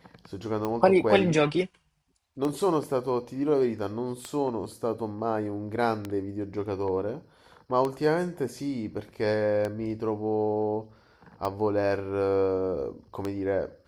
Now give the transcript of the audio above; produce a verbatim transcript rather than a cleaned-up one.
Sto giocando molto a Quali, quali quello. giochi? Non sono stato, ti dirò la verità, non sono stato mai un grande videogiocatore, ma ultimamente sì, perché mi trovo a voler, eh, come dire,